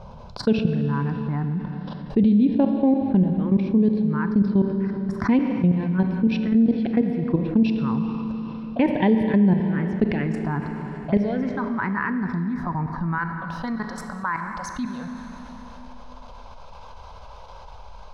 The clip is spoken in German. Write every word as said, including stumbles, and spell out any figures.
zwischengelagert werden. Für die Lieferung von der Baumschule zum Martinshof ist kein geringerer zuständig als Sigurd von Straub. Er ist alles andere als begeistert. Er soll sich noch um eine andere Lieferung kümmern und findet es gemein, dass Bibi